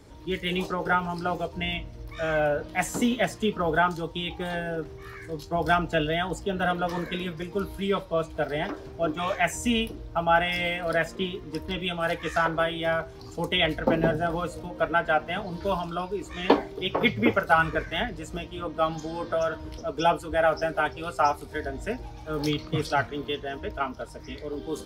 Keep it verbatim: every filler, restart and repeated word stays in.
ये training programme हम लोग अपने S C S T programme जो कि एक प्रोग्राम चल रहे हैं उसके अंदर हम लोग उनके लिए बिल्कुल फ्री ऑफ कॉस्ट कर रहे हैं। और जो एस सी हमारे और एस टी जितने भी हमारे किसान भाई या छोटे एंटरप्रेन्योर्स हैं वो इसको करना चाहते हैं, उनको हम लोग इसमें एक किट भी प्रदान करते हैं जिसमें कि वो गम बूट और ग्लव्स वगैरह होते हैं ताकि वो साफ़ सुथरे ढंग से मीट के स्लाटरिंग के टाइम पे काम कर सकें और उनको